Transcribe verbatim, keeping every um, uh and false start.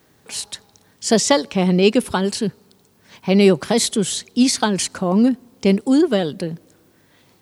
Så selv kan han ikke frelse. Han er jo Kristus, Israels konge, den udvalgte.